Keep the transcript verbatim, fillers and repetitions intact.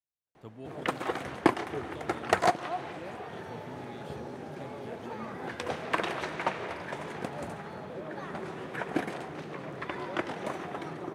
To było